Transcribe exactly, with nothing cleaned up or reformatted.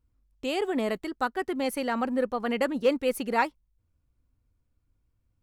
தேர்வு நேரத்தில் பக்கத்து மேசையில் அமர்ந்திருப்பவனிடம் ஏன் பேசுகிறாய்?